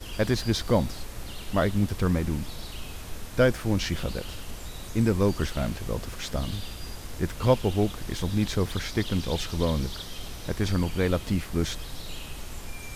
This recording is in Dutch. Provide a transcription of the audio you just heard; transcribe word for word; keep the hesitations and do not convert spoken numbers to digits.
Het is riskant, maar ik moet het ermee doen. Tijd voor een sigaret. In de rokersruimte wel te verstaan. Dit krappe hok is nog niet zo verstikkend als gewoonlijk. Het is er nog relatief rustig.